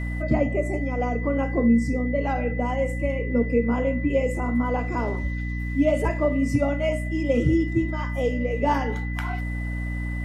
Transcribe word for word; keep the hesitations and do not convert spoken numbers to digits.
Lo que hay que señalar con la comisión de la verdad es que lo que mal empieza, mal acaba. Y esa comisión es ilegítima e ilegal.